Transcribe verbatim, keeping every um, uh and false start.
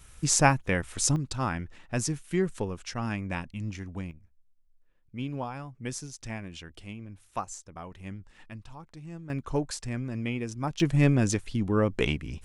He sat there for some time, as if fearful of trying that injured wing. Meanwhile, Missus Tanager came and fussed about him, and talked to him, and coaxed him, and made as much of him as if he were a baby.